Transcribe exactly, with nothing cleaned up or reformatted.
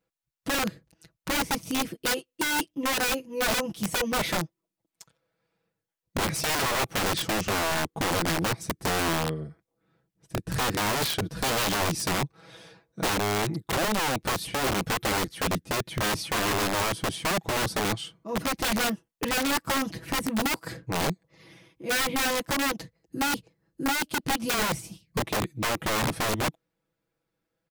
positif et ignorer les gens qui sont méchants. Merci Laura pour l'échange qu'on vient d'avoir, c'était, euh, c'était très riche, très réjouissant. Euh, comment on peut suivre un peu ton actualité? Tu es sur les réseaux sociaux, comment ça marche? En fait, j'ai un compte Facebook, oui. Et j'ai un compte Wikipédia aussi. Ok, donc euh, Facebook.